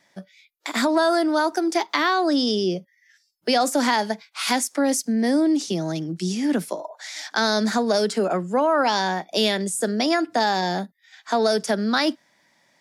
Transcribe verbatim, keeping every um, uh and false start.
Hello and welcome to Allie. We also have Hesperus Moon Healing. Beautiful. Um, hello to Aurora and Samantha. Hello to Mike.